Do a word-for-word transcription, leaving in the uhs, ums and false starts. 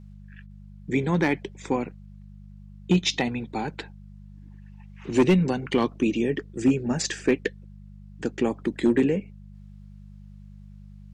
We know that for each timing path, within one clock period, we must fit the clock to Q delay